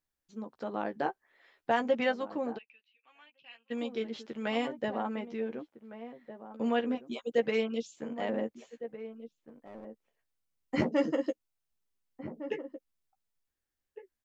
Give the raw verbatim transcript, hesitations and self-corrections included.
noktalarda. Ben de biraz o konuda kötüyüm ama kendimi geliştirmeye ama devam kendimi ediyorum. Geliştirmeye devam Umarım ediyorum. hediyemi de beğenirsin. Umarım evet. Hediyemi de beğenirsin. Evet.